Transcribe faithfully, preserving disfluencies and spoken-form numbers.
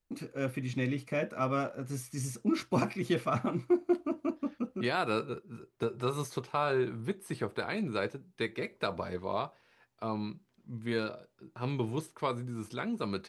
äh, für die Schnelligkeit, aber das, dieses unsportliche Fahren. Ja, da, da, das ist total witzig auf der einen Seite. Der Gag dabei war, ähm, wir haben bewusst quasi dieses langsame